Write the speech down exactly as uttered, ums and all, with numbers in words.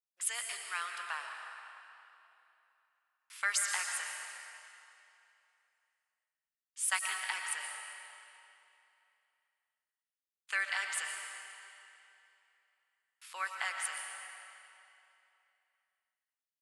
Exit in roundabout. First exit. Second exit. Third exit. Fourth exit.